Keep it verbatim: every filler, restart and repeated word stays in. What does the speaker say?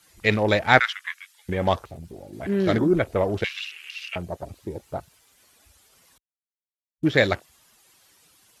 en ole ärsykäinen, kun minä maksan tuolle. Mm. Se on niin kuin yllättävän usein tämän tapaisesti, että kysellä